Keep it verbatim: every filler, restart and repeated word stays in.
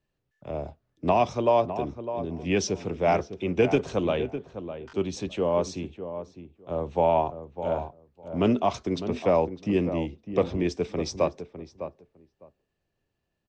uh, nagelaat en, en in wese verwerp, en dit het gelei tot die situasie uh, waar uh, minagtingsbevel teen die burgemeester van die stad